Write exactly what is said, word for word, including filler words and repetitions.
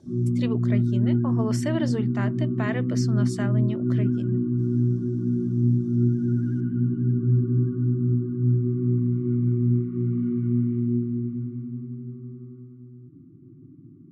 міністрів України оголосив результати перепису населення України.